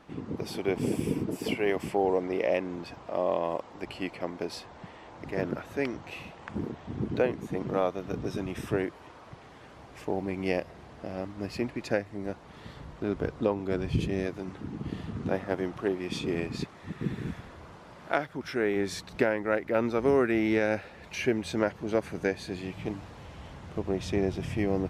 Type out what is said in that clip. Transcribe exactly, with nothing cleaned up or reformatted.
the sort of three or four on the end are the cucumbers. Again, I think, don't think rather that there's any fruit forming yet. Um, they seem to be taking a little bit longer this year than they have in previous years. Apple tree is going great guns. I've already uh, trimmed some apples off of this. As you can probably see, there's a few on the